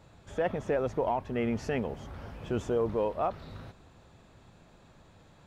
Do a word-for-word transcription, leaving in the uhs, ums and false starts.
Second set, let's go alternating singles. So, so go up,